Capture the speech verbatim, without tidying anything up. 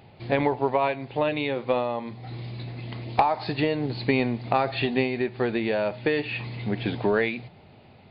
And we're providing plenty of um, oxygen. It's being oxygenated for the uh, fish, which is great.